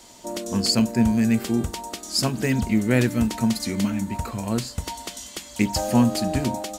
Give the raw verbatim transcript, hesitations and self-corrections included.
on something meaningful, something irrelevant comes to your mind because it's fun to do.